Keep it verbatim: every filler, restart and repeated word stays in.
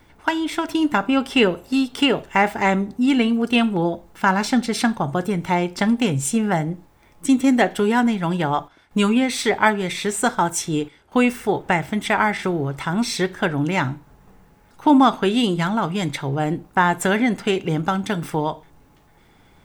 欢迎收听 W Q E Q F M 一零五点五 法拉盛之声广播电台整点新闻。今天的主要内容有：纽约市二月十四号起恢复 百分之二十五 堂食客容量；库莫回应养老院丑闻，把责任推联邦政府；